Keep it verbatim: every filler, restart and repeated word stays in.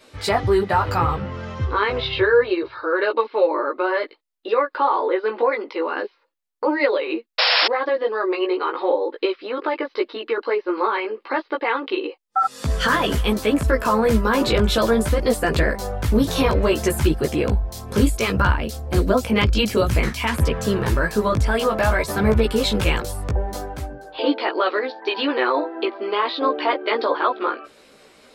jet blue dot com. I'm sure you've heard it before, but your call is important to us. Really. Rather than remaining on hold, if you'd like us to keep your place in line, press the pound key. Hi, and thanks for calling My Gym Children's Fitness Center. We can't wait to speak with you. Please stand by, and we'll connect you to a fantastic team member who will tell you about our summer vacation camps. Hey pet lovers, did you know it's National Pet Dental Health Month?